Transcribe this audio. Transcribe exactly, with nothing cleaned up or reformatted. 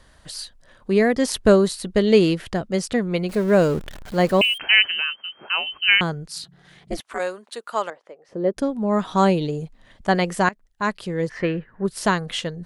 We are disposed to believe that Mister Minnigerode, like all ants, is prone to color things a little more highly than exact accuracy would sanction.